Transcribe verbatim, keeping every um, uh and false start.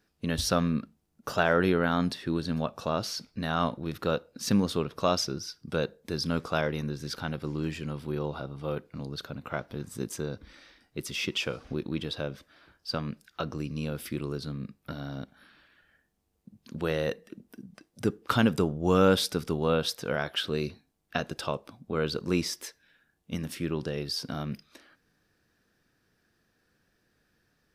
you know, some clarity around who was in what class. Now we've got similar sort of classes, but there's no clarity, and there's this kind of illusion of we all have a vote and all this kind of crap. It's, it's a it's a shit show. We we just have some ugly neo-feudalism uh, where the kind of the worst of the worst are actually at the top, whereas at least in the feudal days, um,